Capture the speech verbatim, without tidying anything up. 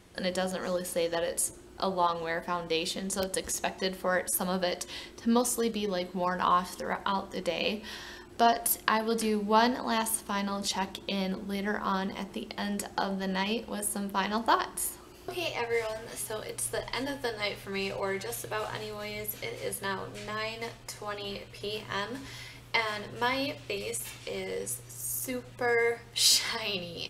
and it doesn't really say that it's a long wear foundation, so it's expected for some of it to mostly be like worn off throughout the day. But I will do one last final check-in later on at the end of the night with some final thoughts. Okay everyone, so it's the end of the night for me, or just about anyways. It is now nine twenty p m and my face is super shiny.